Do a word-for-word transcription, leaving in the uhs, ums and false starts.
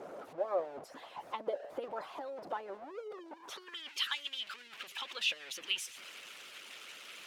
worlds, and that they were held by a really teeny tiny group of publishers, at least